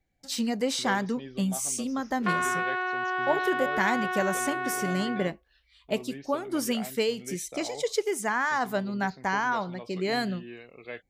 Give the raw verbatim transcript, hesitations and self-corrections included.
Tinha deixado em cima da mesa. Outro detalhe que ela sempre se lembra é que quando os enfeites que a gente utilizava no Natal, naquele ano,